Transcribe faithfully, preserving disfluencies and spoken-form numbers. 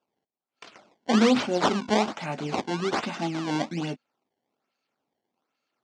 And also some board caddies were used to hang in the near